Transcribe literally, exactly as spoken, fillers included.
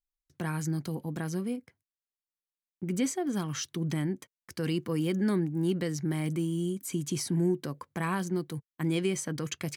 S prázdnotou obrazoviek? Kde sa vzal študent, ktorý po jednom dni bez médií cíti smútok, prázdnotu a nevie sa dočkať